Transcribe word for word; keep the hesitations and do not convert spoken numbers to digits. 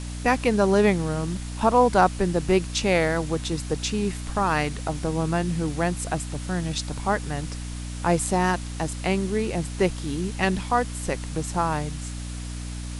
Back in the living room, huddled up in the big chair which is the chief pride of the woman who rents us the furnished apartment, I sat as angry as Dickie and heartsick besides.